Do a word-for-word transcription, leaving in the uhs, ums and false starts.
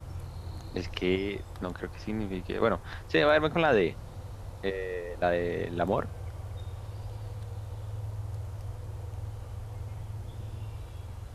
Es que no creo que signifique. Bueno, sí, va a irme con la D. Eh, la del amor.